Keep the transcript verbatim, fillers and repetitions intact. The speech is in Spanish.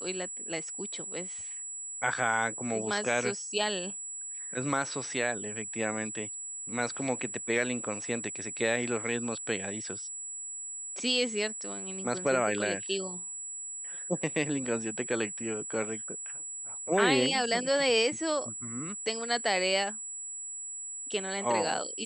hoy la, la escucho, pues. Ajá, como es buscar. Más social. Es más social, efectivamente. Más como que te pega el inconsciente, que se queda ahí los ritmos pegadizos. Sí, es cierto, en el inconsciente más para bailar. Colectivo. El inconsciente colectivo, correcto. Muy Ay, bien. Hablando de eso, uh-huh. tengo una tarea que no la he entregado. Oh.